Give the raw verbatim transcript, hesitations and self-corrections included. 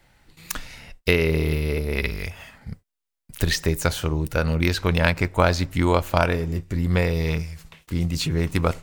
e tristezza assoluta, non riesco neanche quasi più a fare le prime quindici venti battute